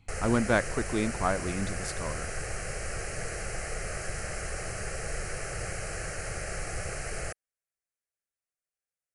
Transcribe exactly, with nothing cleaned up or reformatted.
I went back quickly and quietly into the store.